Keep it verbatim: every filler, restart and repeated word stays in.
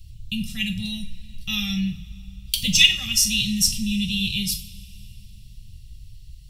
incredible. Um, the generosity in this community is